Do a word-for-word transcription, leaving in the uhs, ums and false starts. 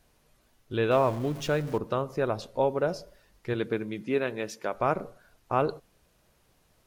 Le daba mucha importancia a las obras que le permitieran escapar al